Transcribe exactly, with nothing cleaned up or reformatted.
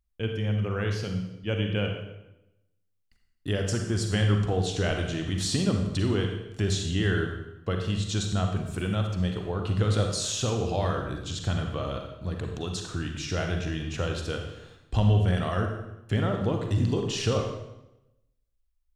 at the end of the race, and yet he did. Yeah, it's like this Van der Poel strategy. We've seen him do it this year, but he's just not been fit enough to make it work. He goes out so hard. It's just kind of a, like a blitzkrieg strategy and tries to pummel Van Aert. Van Aert, look, he looked shook.